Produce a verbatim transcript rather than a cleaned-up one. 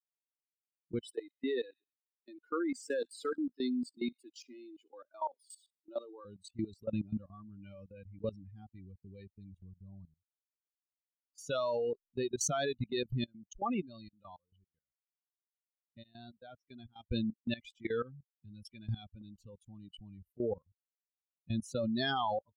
which they did. And Curry said certain things need to change or else. In other words, he was letting Under Armour know that he wasn't happy with the way things were going. So they decided to give him twenty million dollars a year. And that's going to happen next year, and that's going to happen until twenty twenty-four. And so now,